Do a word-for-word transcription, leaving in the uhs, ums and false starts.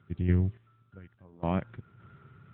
video like a lot.